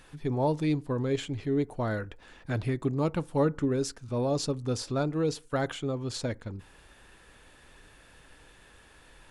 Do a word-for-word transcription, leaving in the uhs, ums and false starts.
give him all the information he required, and he could not afford to risk the loss of the slenderest fraction of a second.